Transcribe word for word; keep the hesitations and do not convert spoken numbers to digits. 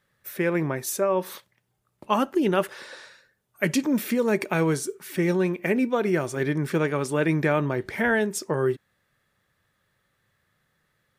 failing myself. Oddly enough, I didn't feel like I was failing anybody else. I didn't feel like I was letting down my parents or